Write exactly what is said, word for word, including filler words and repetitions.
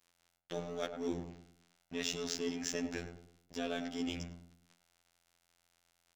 Tongwat Road, National Sailing Center, Jalan Gining.